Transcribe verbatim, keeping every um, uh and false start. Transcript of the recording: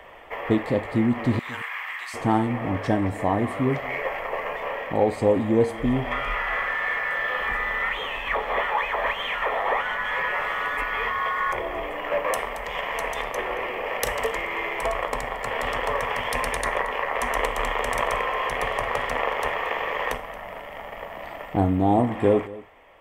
quick activity here, this time on channel five here, also U S B. And now we go